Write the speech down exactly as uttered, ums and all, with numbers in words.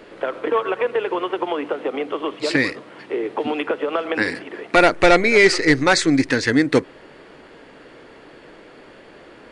Pero la gente le conoce como distanciamiento social, sí. bueno, eh, comunicacionalmente eh. sirve. Para, para mí es, es más un distanciamiento